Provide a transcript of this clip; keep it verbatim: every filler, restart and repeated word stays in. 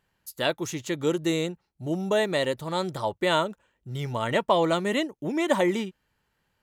रस्त्या कुशीचे गर्देन मुंबय मॅरेथॉनांत धांवप्यांक निमाण्या पावलामेरेन उमेद हाडली.